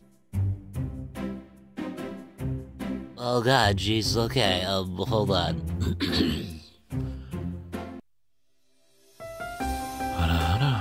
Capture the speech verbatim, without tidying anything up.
Oh god, jeez, okay, um, hold on.